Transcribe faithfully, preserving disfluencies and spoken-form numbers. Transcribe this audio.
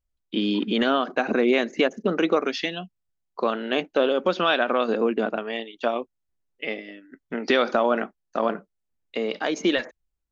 Y, y no, estás re bien. Sí, hacete un rico relleno con esto. Lo después sumar el arroz de última también y chao. Eh, te digo que está bueno, está bueno. Eh, ahí sí, las